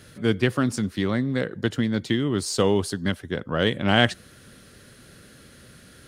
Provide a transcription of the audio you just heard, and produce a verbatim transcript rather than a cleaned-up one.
the difference in feeling there between the two was so significant, right? And I actually